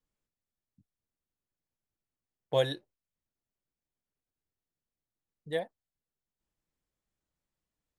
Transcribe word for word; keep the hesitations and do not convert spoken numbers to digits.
Pol- ¿Ya?